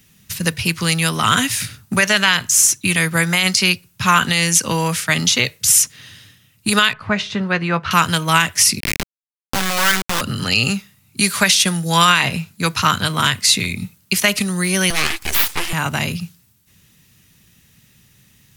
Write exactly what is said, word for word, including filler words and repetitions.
for the people in your life, whether that's, you know, romantic partners or friendships. You might question whether your partner likes you. Or more importantly, you question why your partner likes you. If they can really like how they